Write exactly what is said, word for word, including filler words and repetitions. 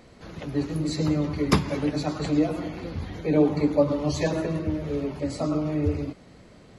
Desde un diseño que permite esa accesibilidad, pero que cuando no se hacen eh, pensando en